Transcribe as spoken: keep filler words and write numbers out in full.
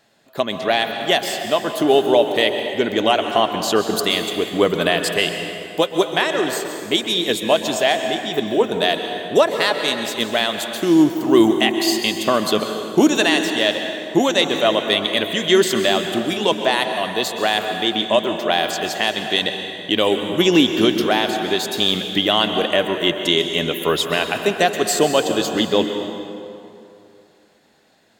Coming draft, yes, number two overall pick, going to be a lot of pomp and circumstance with whoever the Nats take. But what matters, maybe as much as that, maybe even more than that, what happens in rounds two through X in terms of who do the Nats get, who are they developing, and a few years from now, do we look back on this draft and maybe other drafts as having been, you know, really good drafts for this team beyond whatever it did in the first round? I think that's what so much of this rebuild